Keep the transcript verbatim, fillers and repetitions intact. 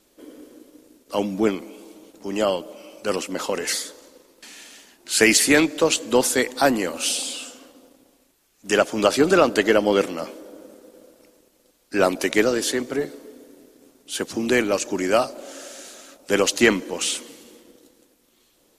a un buen puñado de los mejores. seiscientos doce años de la fundación de la Antequera moderna. La Antequera de siempre se funde en la oscuridad de los tiempos.